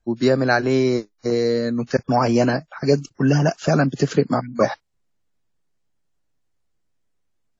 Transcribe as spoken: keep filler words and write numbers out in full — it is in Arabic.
وبيعمل عليه نوتات معينة. الحاجات دي كلها لا فعلا بتفرق مع الواحد.